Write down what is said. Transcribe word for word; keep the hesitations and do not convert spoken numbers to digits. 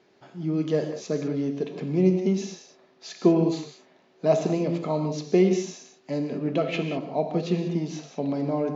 You will get segregated communities, schools, lessening of common space, and reduction of opportunities for minorities.